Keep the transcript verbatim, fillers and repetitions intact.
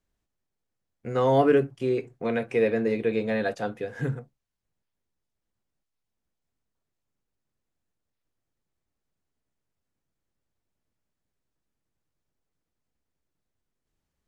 No, pero es que, bueno, es que depende, yo creo quién gane la Champions.